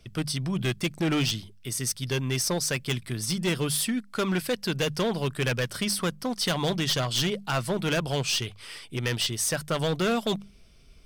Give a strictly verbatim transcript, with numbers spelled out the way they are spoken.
Petit bout de technologie, et c'est ce qui donne naissance à quelques idées reçues, comme le fait d'attendre que la batterie soit entièrement déchargée avant de la brancher. Et même chez certains vendeurs, on